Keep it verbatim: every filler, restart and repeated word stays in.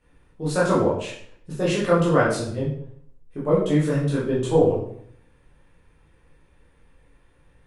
We'll set a watch. If they should come to ransom him, it won't do for him to have been torn.